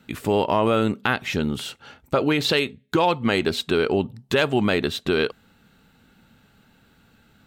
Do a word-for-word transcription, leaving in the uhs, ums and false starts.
for our own actions. But we say God made us do it, or devil made us do it.